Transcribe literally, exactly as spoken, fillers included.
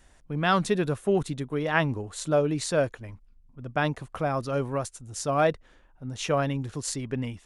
We mounted at a forty degree angle, slowly circling, with a bank of clouds over us to the side and the shining little sea beneath.